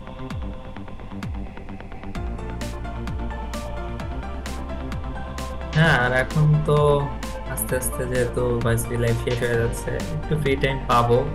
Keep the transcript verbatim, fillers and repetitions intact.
হ্যাঁ, আর এখন তো আস্তে আস্তে যেহেতু ভার্সিটি লাইফ শেষ হয়ে যাচ্ছে, একটু ফ্রি টাইম পাবো।